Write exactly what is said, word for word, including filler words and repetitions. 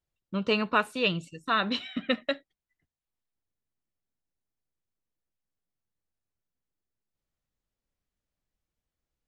Não tenho paciência, sabe?